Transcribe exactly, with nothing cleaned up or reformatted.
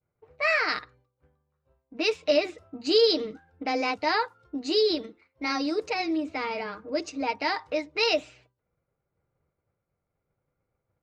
Ta. This is Jim, the letter Jim. Now you tell me, Saira, which letter is this?